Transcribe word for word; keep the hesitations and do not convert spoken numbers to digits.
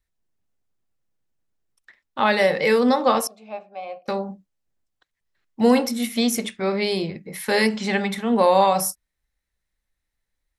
Olha, eu não gosto de heavy metal. Muito difícil, tipo, eu ouvir funk, geralmente eu não gosto.